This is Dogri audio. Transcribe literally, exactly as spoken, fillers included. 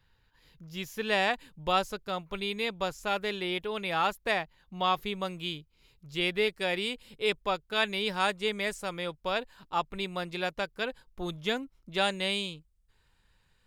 जिसलै बस्स कंपनी ने बस्सा दे लेट होने आस्तै माफी मंगी जेह्दे करी एह् पक्का नेईं हा जे में समें उप्पर अपनी मंजला तक्कर पुज्जङ जां नेईं।